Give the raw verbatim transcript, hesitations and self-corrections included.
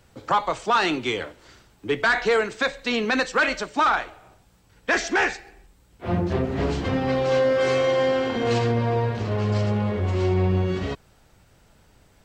Proper flying gear. Be back here in fifteen minutes, ready to fly. Dismissed!